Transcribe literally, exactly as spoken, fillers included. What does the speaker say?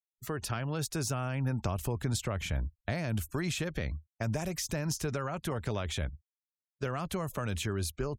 for timeless design and thoughtful construction, and free shipping, and that extends to their outdoor collection. Their outdoor furniture is built